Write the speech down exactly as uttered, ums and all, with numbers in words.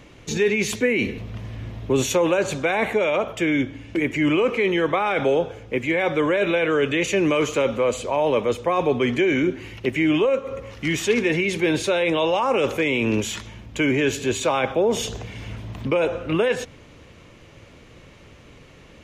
did he speak? Well, so let's back up to, if you look in your Bible, if you have the red letter edition, most of us, all of us probably do. If you look, you see that he's been saying a lot of things to his disciples. But let's